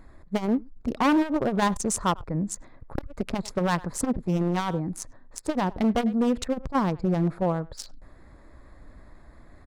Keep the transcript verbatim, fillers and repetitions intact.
Then the Honorable Erastus Hopkins, quick to catch the lack of sympathy in the audience, stood up and begged leave to reply to young Forbes.